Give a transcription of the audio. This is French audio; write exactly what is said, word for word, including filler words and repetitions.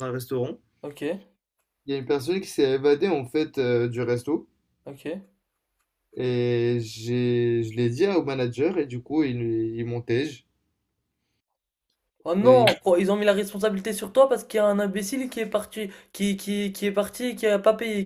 un restaurant. Ok, Il y a une personne qui s'est évadée en fait euh, du resto. ok. Et j'ai, je l'ai dit au manager et du coup, ils, ils m'ont tège. Oh non, Oui. pro- ils ont mis la responsabilité sur toi parce qu'il y a un imbécile qui est parti, qui, qui, qui est parti et qui a pas payé.